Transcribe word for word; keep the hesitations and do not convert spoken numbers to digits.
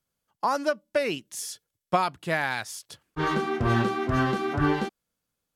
on the Bates Bobcast.